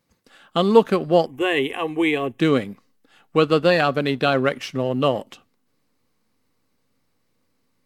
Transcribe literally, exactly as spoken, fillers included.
and look at what they and we are doing, whether they have any direction or not.